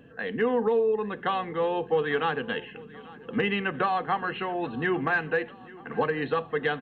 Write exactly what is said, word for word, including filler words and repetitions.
A new role in the Congo for the United Nations. The meaning of Dag Hammarskjöld's new mandate and what he's up against.